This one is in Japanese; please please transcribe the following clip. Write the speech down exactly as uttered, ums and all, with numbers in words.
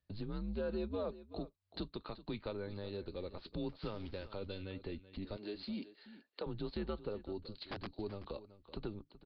自分であれば、こちょっとかっこいい体になりたいとか、なんかスポーツマンみたいな体になりたいっていう感じだし、多分女性だったらこう、どっちかでこうなんか、例えば